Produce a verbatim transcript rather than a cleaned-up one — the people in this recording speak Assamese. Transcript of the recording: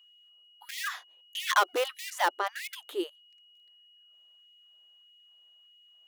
এই আপেলবোৰ জাপানৰ নেকি?